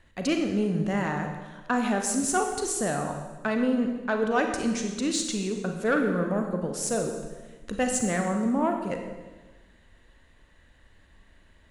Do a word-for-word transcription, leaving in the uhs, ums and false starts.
I didn't mean that. I have some soap to sell. I mean, I would like to introduce to you a very remarkable soap, the best now on the market.